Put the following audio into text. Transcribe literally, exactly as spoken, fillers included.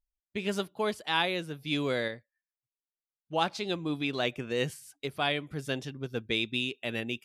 Because, of course, I, as a viewer, watching a movie like this, if I am presented with a baby and any